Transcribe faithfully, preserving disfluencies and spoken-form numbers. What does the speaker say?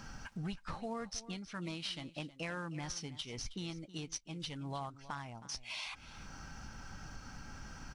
records information and error messages in its engine log files.